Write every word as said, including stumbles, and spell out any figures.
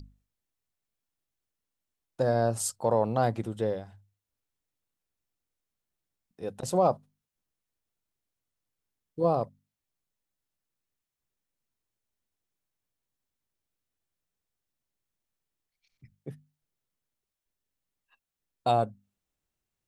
Tes corona gitu deh. Ya tes swab. Swab.